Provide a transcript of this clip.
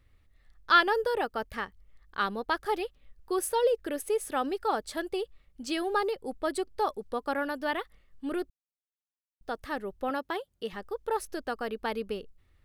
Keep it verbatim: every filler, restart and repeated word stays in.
ଆନନ୍ଦର କଥା, ଆମ ପାଖରେ କୁଶଳୀ କୃଷି ଶ୍ରମିକ ଅଛନ୍ତି ଯେଉଁମାନେ ଉପଯୁକ୍ତ ଉପକରଣ ଦ୍ୱାରା ମୃତ୍ତିକା ତଥା ରୋପଣ ପାଇଁ ଏହାକୁ ପ୍ରସ୍ତୁତ କରିପାରିବେ।